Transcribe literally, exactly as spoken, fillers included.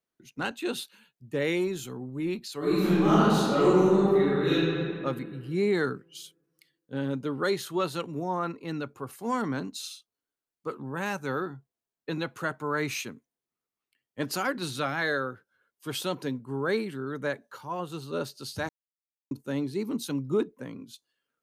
not just days or weeks or even months, but over a period of years. Uh, the race wasn't won in the performance, but rather in the preparation. It's our desire for something greater that causes us to sacrifice things, even some good things,